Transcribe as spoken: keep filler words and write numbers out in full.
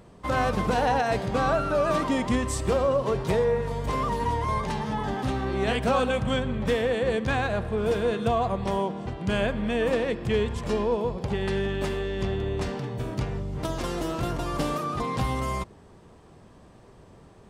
Bad bag, bad bag, gets go okay. Ya kal günde me khulamo me me gets go okay.